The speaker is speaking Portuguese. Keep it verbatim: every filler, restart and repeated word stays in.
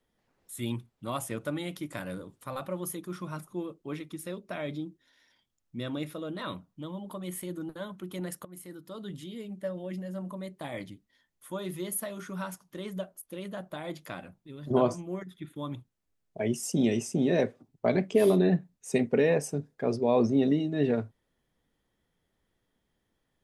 Sim. Nossa, eu também aqui, cara. Eu falar pra você que o churrasco hoje aqui saiu tarde, hein? Minha mãe falou: não, não vamos comer cedo, não, porque nós comemos cedo todo dia, então hoje nós vamos comer tarde. Foi ver, saiu o churrasco três da, três da tarde, cara. Eu já tava Nossa, morto de fome. aí sim, aí sim, é. Vai naquela, né? Sem pressa, casualzinho ali, né? Já.